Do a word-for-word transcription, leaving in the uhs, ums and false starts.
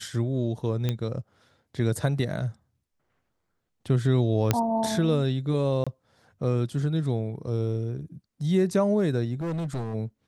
食物和那个这个餐点。就是我吃哦，了一个，呃，就是那种呃椰浆味的一个那种。